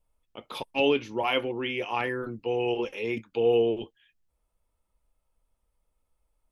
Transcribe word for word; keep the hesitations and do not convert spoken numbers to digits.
a college rivalry, Iron Bowl, Egg Bowl.